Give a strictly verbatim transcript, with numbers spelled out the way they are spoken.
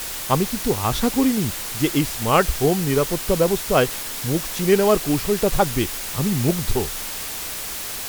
আমি কিন্তু আশা করিনি যে এই স্মার্ট হোম নিরাপত্তা ব্যবস্থায় মুখ চিনে নেওয়ার কৌশলটা থাকবে। আমি মুগ্ধ!